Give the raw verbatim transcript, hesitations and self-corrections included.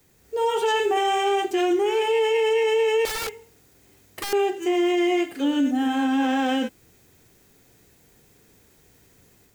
Non jamais donné que des grenades.